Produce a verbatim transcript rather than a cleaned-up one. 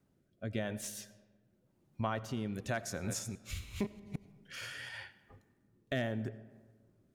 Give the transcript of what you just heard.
against my team, the Texans. And